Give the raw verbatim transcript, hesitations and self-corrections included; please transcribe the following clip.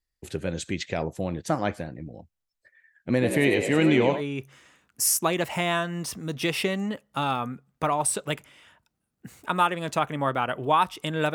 to Venice Beach, California. It's not like that anymore. I mean, if you're if you're in New York, a sleight of hand magician, um, but also like, I'm not even going to talk anymore about it. Watch in and of